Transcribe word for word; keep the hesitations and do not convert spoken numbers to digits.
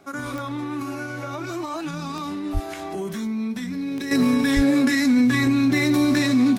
O din din din din din din din din